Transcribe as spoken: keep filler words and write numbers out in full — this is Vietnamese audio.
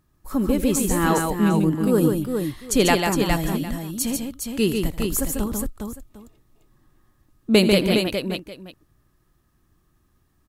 Không biết vì sao mình muốn cười, chỉ là cảm thấy chết kỳ thật rất tốt. Bên cạnh mình